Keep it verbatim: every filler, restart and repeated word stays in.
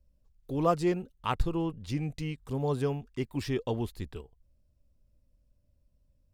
Collagen আঠারো জিনটি chromosome একুশে অবস্থিত।